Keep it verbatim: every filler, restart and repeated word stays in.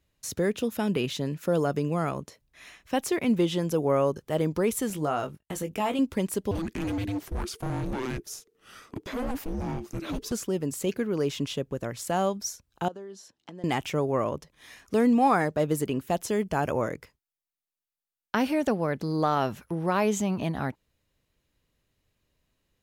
Spiritual Foundation for a Loving World. Fetzer envisions a world that embraces love as a guiding principle and animating force for our lives. A powerful love that helps us live in sacred relationship with ourselves, others, and the natural world. Learn more by visiting Fetzer dot org. I hear the word love rising in our